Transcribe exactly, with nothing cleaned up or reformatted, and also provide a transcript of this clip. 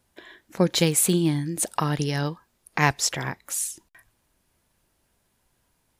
for J C N's audio abstracts.